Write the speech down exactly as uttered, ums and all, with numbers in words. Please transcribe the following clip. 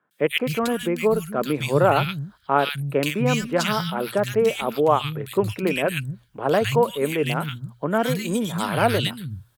ᱮᱴᱠᱮᱴᱚᱬᱮ ᱵᱮᱜᱚᱨ ᱠᱟᱹᱢᱤ ᱦᱚᱨᱟ ᱟᱨ ᱠᱮᱢᱵᱤᱭᱟᱢ ᱡᱟᱦᱟᱸ ᱟᱞᱜᱟᱛᱮ ᱟᱵᱚᱣᱟᱜ ᱵᱷᱮᱠᱩᱢ ᱠᱞᱤᱱᱟᱨ ᱵᱷᱟᱹᱞᱟᱹᱭ ᱠᱚ ᱮᱢ ᱞᱮᱱᱟ ᱚᱱᱟᱨᱮ ᱤᱧᱤᱧ ᱦᱟᱦᱟᱲᱟ ᱞᱮᱱᱟ ᱾